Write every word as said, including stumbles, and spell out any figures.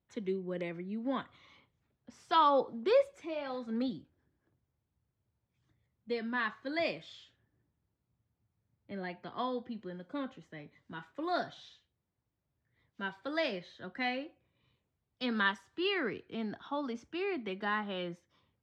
to do whatever you want. So this tells me that my flesh, and like the old people in the country say, my flush, my flesh, okay, and my spirit, and the Holy Spirit that God has